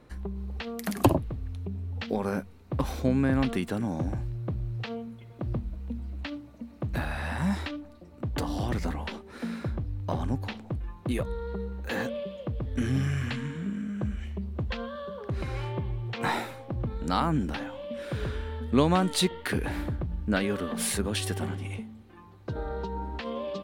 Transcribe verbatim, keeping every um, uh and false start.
俺本命なんていたの？えー、誰だろう？あの子？いや、え、うーん。なんだよ、ロマンチックな夜を過ごしてたのに。